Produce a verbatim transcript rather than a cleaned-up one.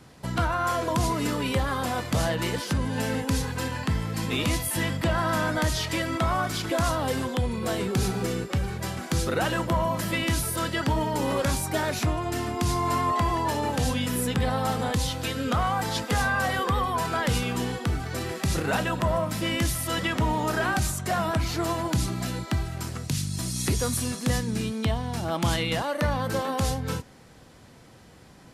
Малую я повешу, и цыганочки ночкою лунною про любовь и судьбу расскажу. И цыганочки ночкою лунною про любовь и судьбу расскажу. Ты танцуй для меня, моя радость.